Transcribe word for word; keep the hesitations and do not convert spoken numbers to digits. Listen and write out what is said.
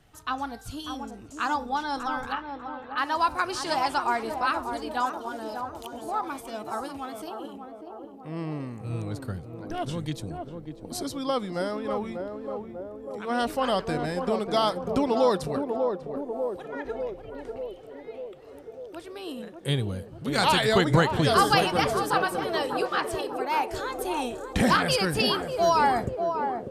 I want a team. I, want a team. I don't want to learn. I, I, I know I probably should as an artist, but I really don't want to record myself. I really want a team. Mm, mm, that's crazy. Gotcha. We're gonna get you one. Well, since we love you, man, you know we, we gonna have fun out there, man. Doing the God, doing the Lord's work. What am I doing? What you mean? Anyway, we gotta take a quick break, please. Oh wait, that's what I'm talking about. You my team for that content. I need a team for.